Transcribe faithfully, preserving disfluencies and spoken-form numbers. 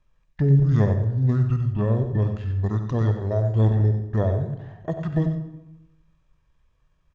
Toh yang mulai denda bagi mereka yang melanggar lockdown akibat